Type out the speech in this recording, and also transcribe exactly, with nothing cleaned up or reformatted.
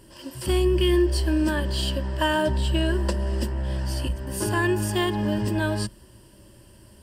Been thinking too much about you. See the sunset with no